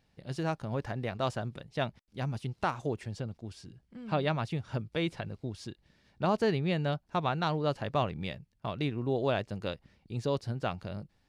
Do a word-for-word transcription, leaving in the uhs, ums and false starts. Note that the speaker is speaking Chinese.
而是他可能会谈两到三本，像亚马逊大获全胜的故事，还有亚马逊很悲惨的故事。然后这里面呢，他把它纳入到财报里面，好，例如如果未来整个营收成长可能